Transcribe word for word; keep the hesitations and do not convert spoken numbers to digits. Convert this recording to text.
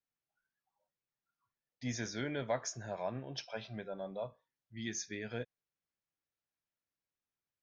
Diese Söhne wachsen heran und sprechen miteinander, wie es wäre